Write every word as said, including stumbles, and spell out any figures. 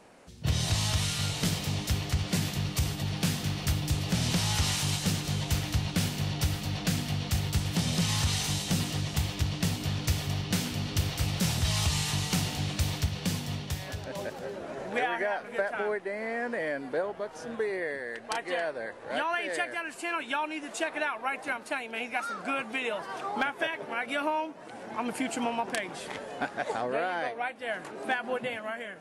We Here we got Fat time. Boy Dan and Bill Buxton Beard right together. Y'all right ain't checked out his channel. Y'all need to check it out right there. I'm telling you, man, he's got some good videos. Matter of fact, when I get home, I'm gonna feature him on my page. All right. There you go, right there. Fat Boy Dan right here.